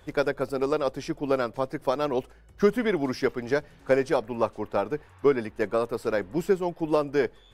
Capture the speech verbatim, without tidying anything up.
dakikada kazanılan atışı kullanan Patrick Van Aanholt kötü bir vuruş yapınca kaleci Abdullah kurtardı. Böylelikle Galatasaray bu sezon kullandığı